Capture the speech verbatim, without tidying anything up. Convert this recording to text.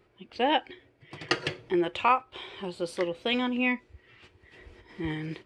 like that. And the top has this little thing on here. And